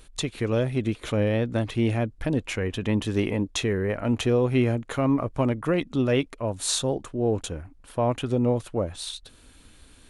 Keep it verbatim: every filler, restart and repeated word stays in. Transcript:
particular, he declared that he had penetrated into the interior until he had come upon a great lake of salt water, far to the northwest.